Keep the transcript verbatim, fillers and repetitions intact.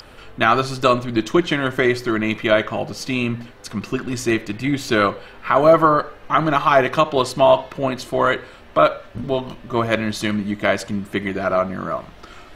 Now this is done through the Twitch interface through an A P I call to Steam. It's completely safe to do so. However, I'm going to hide a couple of small points for it, but we'll go ahead and assume that you guys can figure that out on your own.